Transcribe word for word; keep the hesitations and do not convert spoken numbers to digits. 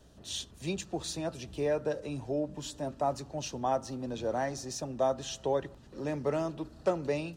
vinte por cento de queda em roubos tentados e consumados em Minas Gerais. Esse é um dado histórico. Lembrando também